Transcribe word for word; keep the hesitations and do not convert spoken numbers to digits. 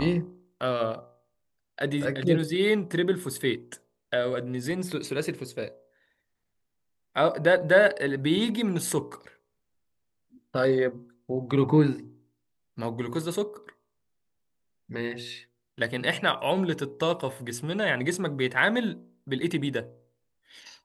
ايه؟ اه أدي... متأكد؟ ادينوزين تريبل فوسفات، او ادينوزين ث- ثلاثي الفوسفات. أو ده ده اللي بيجي من السكر. طيب والجلوكوز؟ ما هو الجلوكوز ده سكر. ماشي. لكن احنا عملة الطاقة في جسمنا، يعني جسمك بيتعامل بالاي تي بي ده.